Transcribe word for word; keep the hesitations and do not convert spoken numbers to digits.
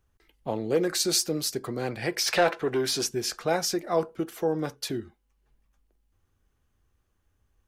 On Linux systems, the command hexcat produces this classic output format too.